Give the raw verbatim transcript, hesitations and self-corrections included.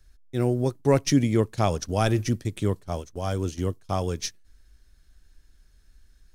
you know, what brought you to York College? Why did you pick York College? Why was York College